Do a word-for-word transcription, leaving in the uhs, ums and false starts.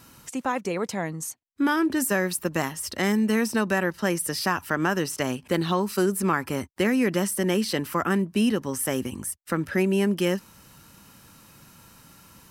sixty-five day returns. Mom deserves the best, and there's no better place to shop for Mother's Day than Whole Foods Market. They're your destination for unbeatable savings, from premium gifts